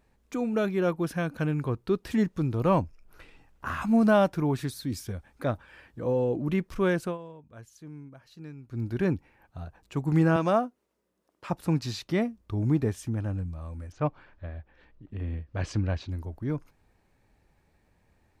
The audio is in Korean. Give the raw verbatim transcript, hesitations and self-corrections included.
쪼물락이라고 생각하는 것도 틀릴 뿐더러 아무나 들어오실 수 있어요. 그러니까 어, 우리 프로에서 말씀하시는 분들은 아, 조금이나마 팝송 지식에 도움이 됐으면 하는 마음에서 예, 예, 말씀을 하시는 거고요.